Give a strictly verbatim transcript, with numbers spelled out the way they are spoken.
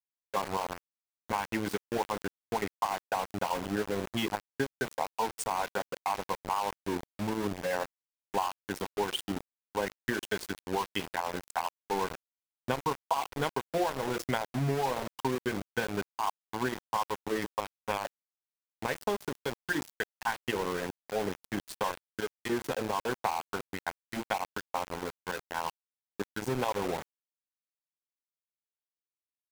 gone wrong. Now, he was at four hundred twenty-five thousand dollars yearling. He has distance on both sides out of a Malibu moon there, locked as a horseshoe. Like fierceness is working down in South Florida. Number five, number four on the list, Matt, more unproven than the top three probably, but uh, Mike Jones has been pretty spectacular in only two starts. This is another Baffert. We have two Bafferts on the list right now. This is another one.